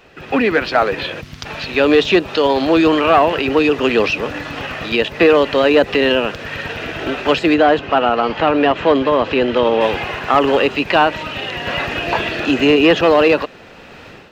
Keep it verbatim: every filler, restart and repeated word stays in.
universales. Sí, yo me siento muy honrado y muy orgulloso, ¿no? Y espero todavía tener posibilidades para lanzarme a fondo haciendo algo eficaz y, de, y eso lo haría